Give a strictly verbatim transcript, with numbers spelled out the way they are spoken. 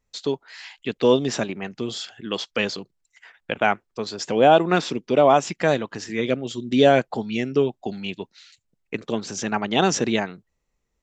esto, yo todos mis alimentos los peso, ¿verdad? Entonces te voy a dar una estructura básica de lo que sería, digamos, un día comiendo conmigo. Entonces, en la mañana serían